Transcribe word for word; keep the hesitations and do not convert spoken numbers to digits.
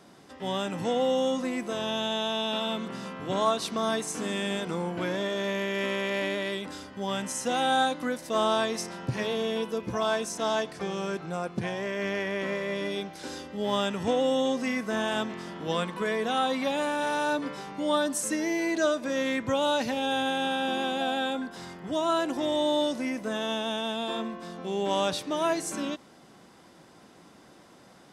One holy Lamb, wash my sin away. One sacrifice paid the price I could not pay. One holy Lamb, one great I am, one seed of Abraham. One holy Lamb, wash my sin.